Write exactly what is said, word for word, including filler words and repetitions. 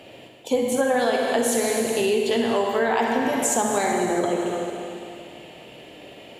kids that are like a certain age and over, I think it's somewhere in the like